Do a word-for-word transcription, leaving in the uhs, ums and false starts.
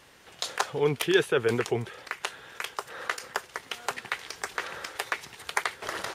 Und hier ist der Wendepunkt.